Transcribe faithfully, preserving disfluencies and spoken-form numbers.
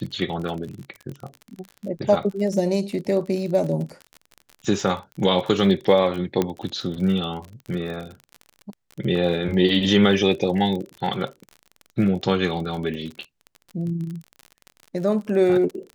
J'ai j'ai grandi en Belgique, c'est ça. Les C'est trois ça. premières années, tu étais aux Pays-Bas, donc. C'est ça. Bon, après, j'en ai pas, j'en ai pas beaucoup de souvenirs, hein, mais, euh, mais, euh, mais j'ai majoritairement, enfin, là, tout mon temps, j'ai grandi en Belgique. Mm. Et donc, Ouais. le,